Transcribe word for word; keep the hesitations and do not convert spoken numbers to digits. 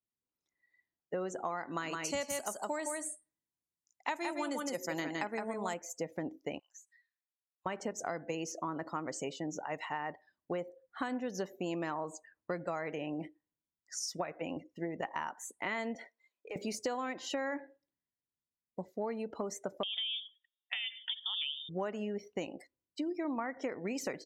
Those are my, my tips. tips. Of, of course, course everyone, everyone is different, different and everyone, everyone likes different things. My tips are based on the conversations I've had with hundreds of females regarding swiping through the apps. And if you still aren't sure, before you post the photo, what do you think? Do your market research.